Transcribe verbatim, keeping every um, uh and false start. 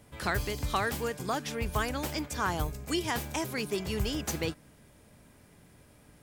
Carpet, hardwood, luxury vinyl, and tile. We have everything you need to make